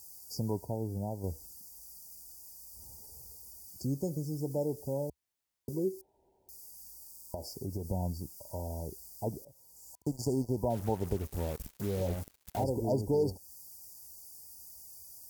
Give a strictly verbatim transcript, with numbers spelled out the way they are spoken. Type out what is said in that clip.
Symbol colors than ever. Do you think this is a better pair? Yes, A J Brown's. Uh, I think A J Brown's more of a bigger threat. Yeah, as, as great as